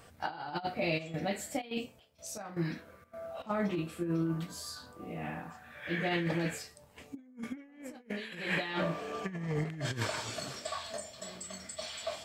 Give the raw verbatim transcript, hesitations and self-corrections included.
Uh, okay, let's take some hearty foods. Yeah. And then let's put some meat down.